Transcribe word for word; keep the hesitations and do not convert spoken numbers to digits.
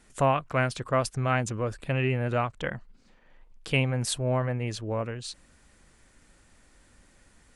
thought glanced across the minds of both Kennedy and the doctor. Caiman swarm in these waters.